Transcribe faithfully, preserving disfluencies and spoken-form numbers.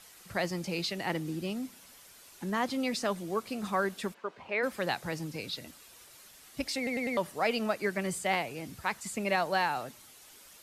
presentation at a meeting, imagine yourself working hard to prepare for that presentation. Picture yourself writing what you're going to say and practicing it out loud.